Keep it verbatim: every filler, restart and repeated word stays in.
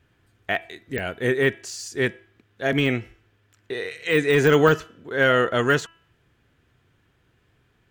Yeah, it, it's it. I mean, is is it a worth uh, a risk?